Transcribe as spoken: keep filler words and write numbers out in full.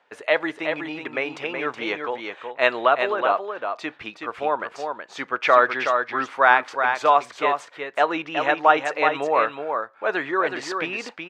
Everything, everything you need to maintain, you need to maintain your, vehicle your vehicle and level, and it, level up it up to peak, to performance. peak performance. Superchargers, Superchargers roof racks, roof racks exhaust, exhaust kits, kits, L E D, L E D headlights, headlights and, more. and more. Whether you're, Whether into, you're speed into speed